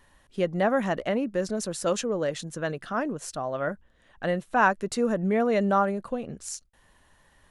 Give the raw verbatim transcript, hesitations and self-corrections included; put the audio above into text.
He had never had any business or social relations of any kind with Stolliver, and in fact the two had merely a nodding acquaintance.